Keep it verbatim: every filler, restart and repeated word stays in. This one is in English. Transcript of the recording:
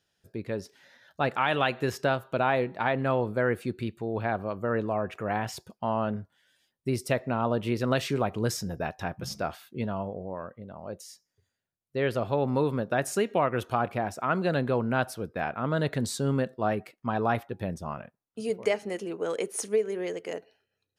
because like I like this stuff, but I, I know very few people who have a very large grasp on these technologies, unless you like listen to that type of stuff, you know, or, you know, it's, there's a whole movement. That Sleepwalkers podcast, I'm going to go nuts with that. I'm going to consume it like my life depends on it. You definitely will. It's really, really good.